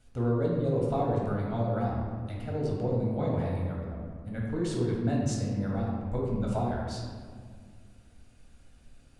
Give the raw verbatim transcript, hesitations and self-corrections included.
There were red and yellow fires burning all around, and kettles of boiling oil hanging over them, and a queer sort of men standing around, poking the fires.